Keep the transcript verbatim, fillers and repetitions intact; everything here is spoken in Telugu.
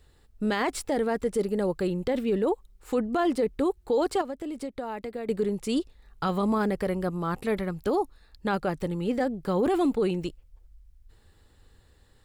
మ్యాచ్ తర్వాత జరిగిన ఒక ఇంటర్వ్యూలో ఫుట్బాల్ జట్టు కోచ్ అవతలి జట్టు ఆటగాడి గురించి అవమానకరంగా మాట్లాడడంతో నాకు అతని మీద గౌరవం పోయింది.